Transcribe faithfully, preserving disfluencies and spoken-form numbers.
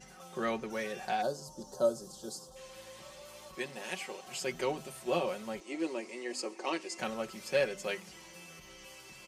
grow the way it has is because it's just been natural. Just like go with the flow, and like even like in your subconscious, kind of like you said, it's like